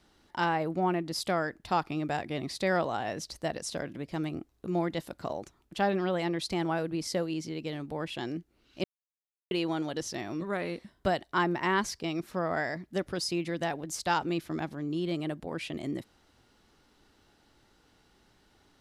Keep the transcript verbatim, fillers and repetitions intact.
I wanted to start talking about getting sterilized, that it started becoming more difficult, which I didn't really understand why it would be so easy to get an abortion. One would assume. Right. But I'm asking for the procedure that would stop me from ever needing an abortion in the